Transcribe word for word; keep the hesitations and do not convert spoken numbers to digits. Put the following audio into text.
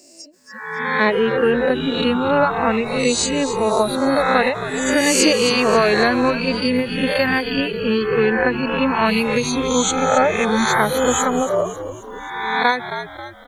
আর এই কোয়েল পাখির ডিমগুলো অনেক বেশি পছন্দ করে। শুনেছি এই ব্রয়লার মুরগির ডিমের থেকে নাকি এই কোয়েল পাখির ডিম অনেক বেশি পুষ্টিকর এবং স্বাস্থ্যসম্মত।